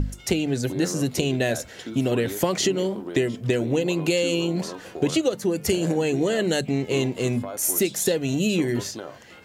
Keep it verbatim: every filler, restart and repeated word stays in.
team is a, this is a team that's, you know, they're functional, they're they're winning games, but you go to a team who ain't won nothing in in six seven years,